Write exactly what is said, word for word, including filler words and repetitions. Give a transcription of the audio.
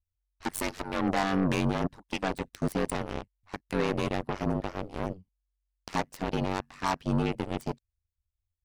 학생 한 명당 매년 토끼가죽 두세 장을 학교에 내라고 하는가 하면 밭철이나 파 비닐 등을 제